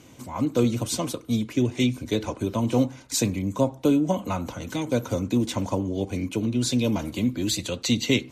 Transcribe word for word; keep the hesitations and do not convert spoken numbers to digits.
反對以及三十二票棄權嘅投票當中，成員國對烏克蘭提交嘅強調尋求和平重要性嘅文件表示咗支持。